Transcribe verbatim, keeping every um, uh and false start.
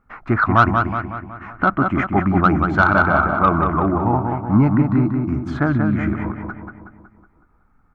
Těch malých. Ta totiž pobývají v zahradách velmi dlouho, někdy i celý život.